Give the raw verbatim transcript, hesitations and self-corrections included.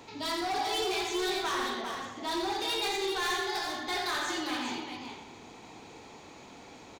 Gangotri national park, Gangotri national park Uttarkashi में है।